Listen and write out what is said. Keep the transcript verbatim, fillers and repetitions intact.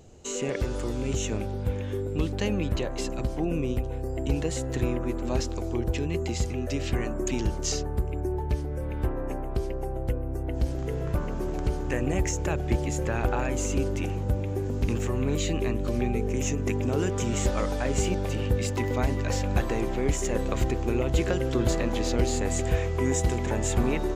share information. Multimedia is a booming industry with vast opportunities in different fields. The next topic is the I C T. Information and Communication Technologies, or I C T, is defined as a diverse set of technological tools and resources used to transmit,